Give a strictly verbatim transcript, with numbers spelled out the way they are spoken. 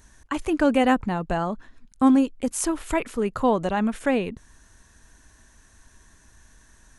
I think I'll get up now, Belle, only it's so frightfully cold that I'm afraid.